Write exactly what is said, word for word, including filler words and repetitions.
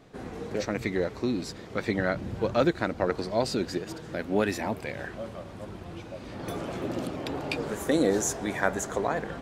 They're yeah. trying to figure out clues by figuring out what other kind of particles also exist. Like, what is out there? The thing is, we have this collider.